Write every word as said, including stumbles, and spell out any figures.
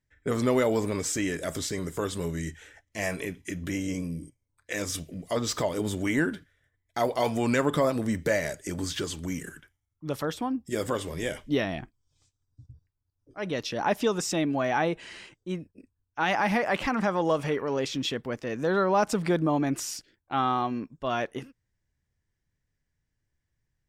There was no way I wasn't going to see it after seeing the first movie, and it, it being, as I'll just call it, it was weird. I, I will never call that movie bad. It was just weird. The first one? Yeah, the first one, yeah. Yeah, yeah. I get you. I feel the same way. I, it, I, I, I kind of have a love-hate relationship with it. There are lots of good moments, um, but it,